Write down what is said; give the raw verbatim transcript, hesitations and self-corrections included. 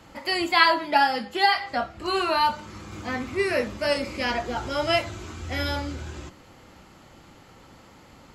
three thousand dollar jet that blew up, and he was very sad at that moment. Um,